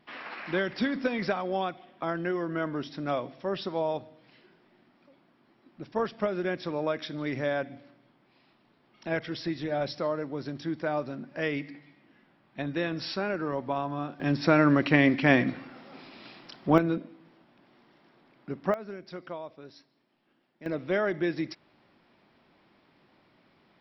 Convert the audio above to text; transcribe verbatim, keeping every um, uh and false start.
There are two things I want our newer members to know. First of all, the first presidential election we had after C G I started was in two thousand eight, and then Senator Obama and Senator McCain came. When the, the president took office in a very busy time,